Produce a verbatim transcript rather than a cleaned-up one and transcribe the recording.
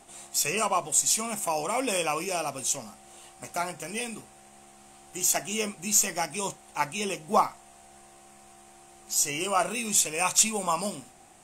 se lleva para posiciones favorables de la vida de la persona. ¿Me están entendiendo? Dice aquí, dice que aquí, aquí el esguá se lleva arriba y se le da chivo mamón.